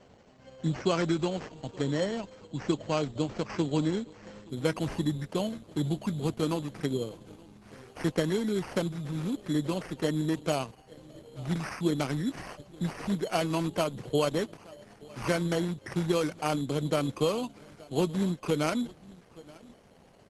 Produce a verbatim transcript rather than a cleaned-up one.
Une soirée de danse en plein air où se croisent danseurs chevronnés, vacanciers débutants et beaucoup de bretonnants du Trégor. Cette année, le samedi douze août, les danses étaient animées par Dilsou et Marius, Ussid Al-Nanta Droadek, Jeanne Maï Triol Anne Brendan Cor, Robin Conan,